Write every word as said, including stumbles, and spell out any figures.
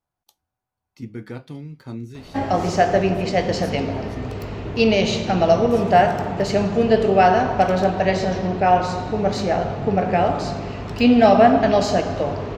Die Begattung kann sich... El dissabte vint-i-set de setembre. I neix amb la voluntat de ser un punt de trobada per les empreses locals comercials, comarcals que innoven en el sector.